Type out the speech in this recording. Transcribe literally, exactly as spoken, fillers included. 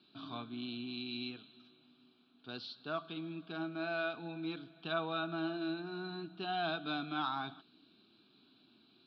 خبير فاستقم كما أمرت ومن تاب معك